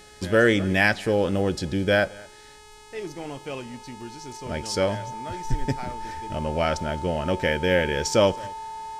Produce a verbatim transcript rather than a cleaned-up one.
It's very natural in order to do that. Hey, what's going on, fellow YouTubers? This is so like so. I know you've seen the title of this video. I don't know why it's not going. Okay, there it is. So